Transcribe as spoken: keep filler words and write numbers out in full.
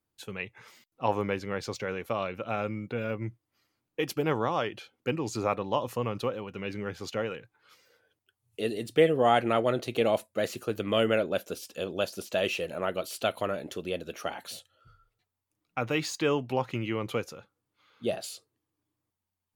for me of Amazing Race Australia five, and um, it's been a ride. Bindles has had a lot of fun on Twitter with Amazing Race Australia. It, it's been a ride, and I wanted to get off basically the moment it left the it left the station, and I got stuck on it until the end of the tracks. Are they still blocking you on Twitter? Yes.